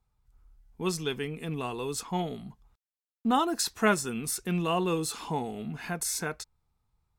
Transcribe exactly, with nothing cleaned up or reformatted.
was living in Lalo's home. Nanak's presence in Lalo's home had set